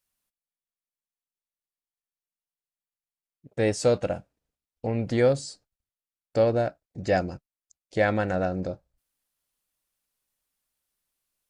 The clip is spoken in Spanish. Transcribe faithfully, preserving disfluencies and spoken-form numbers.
Tesotra, un dios toda llama, que ama nadando.